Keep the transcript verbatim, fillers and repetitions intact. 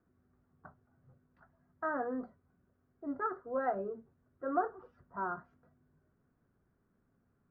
And in that way the months passed.